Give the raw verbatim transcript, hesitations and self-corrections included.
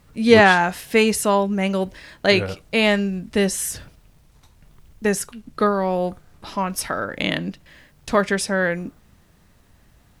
Yeah, which, face all mangled. Like, yeah. and this this girl haunts her and tortures her and